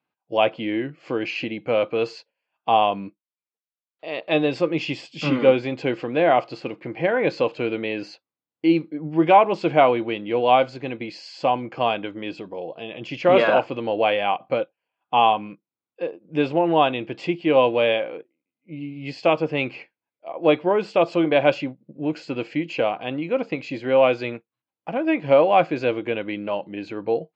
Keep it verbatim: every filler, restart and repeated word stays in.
like you for a shitty purpose. Um, and, and then something she she mm. goes into from there after sort of comparing herself to them is, regardless of how we win, your lives are going to be some kind of miserable. And, and she tries yeah. to offer them a way out. But um, there's one line in particular where you start to think, like Rose starts talking about how she looks to the future, and you got to think she's realizing, I don't think her life is ever going to be not miserable.